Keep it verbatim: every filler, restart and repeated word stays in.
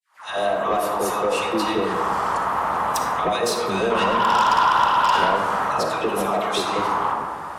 Uh, rifle shooting, robots and vermin. That's good enough accuracy.